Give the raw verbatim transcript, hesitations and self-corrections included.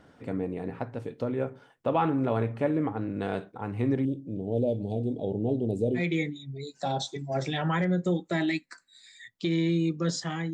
كمان يعني حتى في ايطاليا. طبعا لو هنتكلم عن عن هنري ان هو لاعب مهاجم او رونالدو نازاريو. आइडिया नहीं है भाई कास्टिंग वास्टिंग हमारे में तो होता है लाइक कि बस हाँ